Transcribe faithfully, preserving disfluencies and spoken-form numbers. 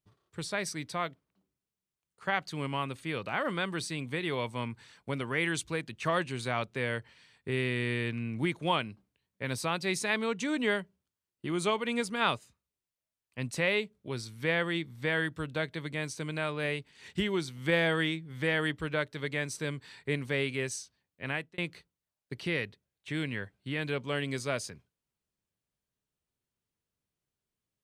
precisely talk crap to him on the field. I remember seeing video of him when the Raiders played the Chargers out there in week one. And Asante Samuel Junior, he was opening his mouth. And Tay was very, very productive against him in L A. He was very, very productive against him in Vegas. And I think the kid, Junior, he ended up learning his lesson.